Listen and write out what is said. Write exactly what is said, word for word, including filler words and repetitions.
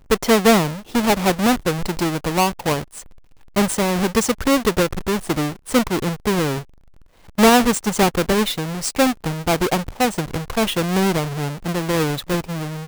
but till then he had had nothing to do with the law courts, and so had disapproved of their publicity simply in theory. Now his disapprobation was strengthened by the unpleasant impression made on him in the lawyer's waiting room.